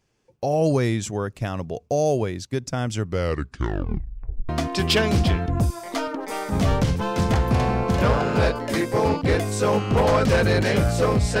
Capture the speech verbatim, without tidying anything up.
always were accountable. Always. Good times or bad, accountable. To change it. Don't let people get so poor that it ain't so sad.